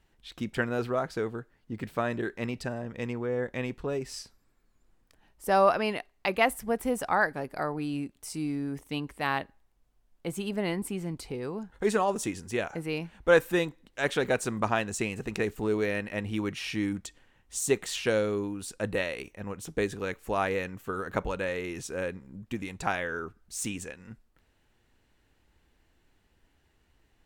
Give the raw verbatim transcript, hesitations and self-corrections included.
Just keep turning those rocks over. You could find her anytime, anywhere, any place. So, I mean, I guess what's his arc? Like, are we to think that, is he even in season two? He's in all the seasons, yeah. Is he? But I think, actually I got some behind the scenes. I think they flew in and he would shoot six shows a day and would basically like fly in for a couple of days and do the entire season.